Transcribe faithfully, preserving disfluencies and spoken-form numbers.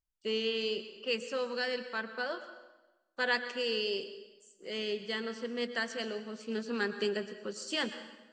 de que sobra del párpado para que eh, ya no se meta hacia el ojo, sino se mantenga en su posición.